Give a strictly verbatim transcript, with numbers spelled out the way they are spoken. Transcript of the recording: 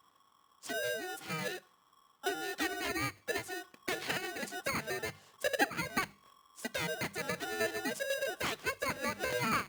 ฉันไม่รู้ใช้ไอ้นี่กันนะนะเวลาฉันไปหาเงินฉันจอดรถนะฉันไม่ต้องเอาบัตรสแกนบัตรจอดรถอะไรเลยนะฉันไม่มีเงินจ่ายค่าจอดรถเลยอ่ะ